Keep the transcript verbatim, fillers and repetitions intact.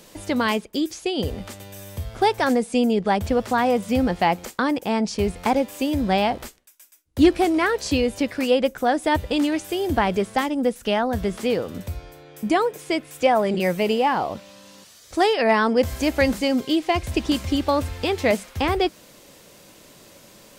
Customize each scene. Click on the scene you'd like to apply a zoom effect on and choose Edit Scene Layout. You can now choose to create a close-up in your scene by deciding the scale of the zoom. Don't sit still in your video. Play around with different zoom effects to keep people's interest and